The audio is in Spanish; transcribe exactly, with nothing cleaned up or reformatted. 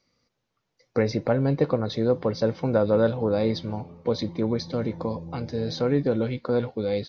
Principalmente conocido por ser fundador del judaísmo positivo histórico, antecesor ideológico del judaísmo.